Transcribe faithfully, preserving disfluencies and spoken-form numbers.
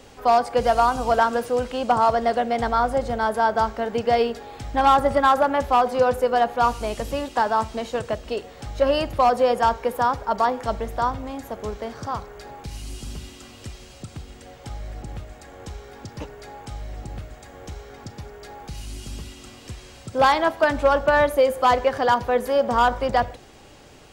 फौज के जवान गुलाम रसूल की बहावल नगर में नमाज जनाजा अदा कर दी गई। नमाज जनाजा में फौजी और सिविल अफराद ने कसीर तादाद में शिरकत की। शहीद फौजी एजाज के साथ आबाई कब्रिस्तान में सपुर्दे खाक। लाइन ऑफ कंट्रोल पर सीज फायर के खिलाफ वर्जी। भारतीय